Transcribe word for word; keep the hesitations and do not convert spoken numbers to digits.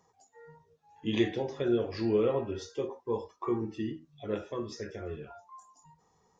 Il est entraîneur-joueur de Stockport County à la fin de sa carrière.